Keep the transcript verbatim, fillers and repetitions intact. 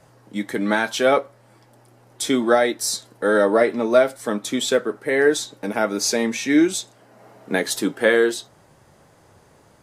you can match up two rights, or a right and a left from two separate pairs and have the same shoes. Next two pairs.